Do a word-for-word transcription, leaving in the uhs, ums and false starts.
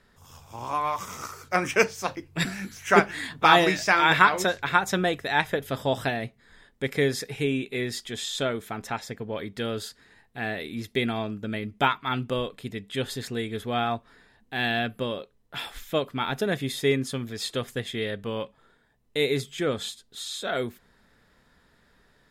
I'm just like trying badly sounding. I had out. to I had to make the effort for Jorge because he is just so fantastic at what he does. Uh, he's been on the main Batman book. He did Justice League as well. Uh, but oh, fuck, man, I don't know if you've seen some of his stuff this year, but it is just so.